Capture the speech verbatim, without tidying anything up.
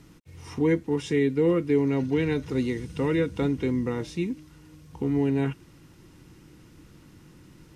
Fue poseedor de una buena trayectoria tanto en Brasil como en Argentina.